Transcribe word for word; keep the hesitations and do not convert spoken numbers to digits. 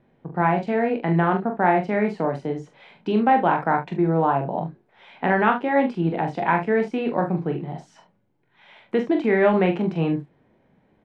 proprietary and non-proprietary sources deemed by BlackRock to be reliable, and are not guaranteed as to accuracy or completeness. This material may contain